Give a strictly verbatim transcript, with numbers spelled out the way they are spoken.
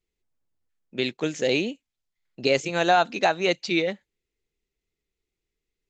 बिल्कुल सही। गैसिंग वाला आपकी काफी अच्छी है।